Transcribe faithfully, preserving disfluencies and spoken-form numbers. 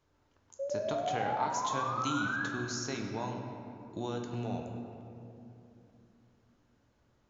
The doctor asked leave to say one word more.